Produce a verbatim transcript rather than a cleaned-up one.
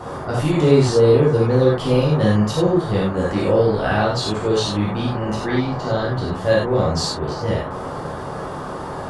A few days later, the miller came and told him that the old ass, which was to be beaten three times and fed once, was dead.